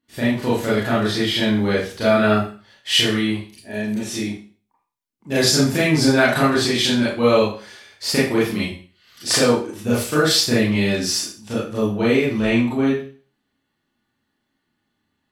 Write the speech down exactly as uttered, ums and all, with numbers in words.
Thankful for the conversation with Donna, Cherie, and Missy. There's some things in that conversation that will stick with me. So the first thing is the, the way language